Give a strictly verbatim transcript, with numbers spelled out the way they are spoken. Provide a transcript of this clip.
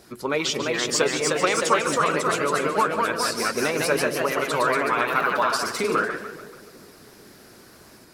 Inflammation, Inflammation here, and so the inflammatory component is really important. That's, you know, the name says inflammatory myofibroblast tumor.